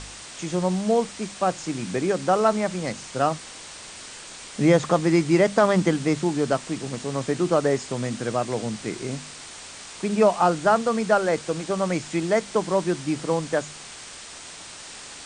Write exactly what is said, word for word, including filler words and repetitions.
ci sono molti spazi liberi. Io dalla mia finestra riesco a vedere direttamente il Vesuvio da qui, come sono seduto adesso mentre parlo con te. Quindi io, alzandomi dal letto, mi sono messo il letto proprio di fronte a